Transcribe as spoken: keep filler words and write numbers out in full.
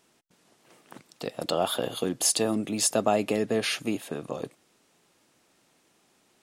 Der Drache rülpste und ließ dabei gelbe Schwefelwolken.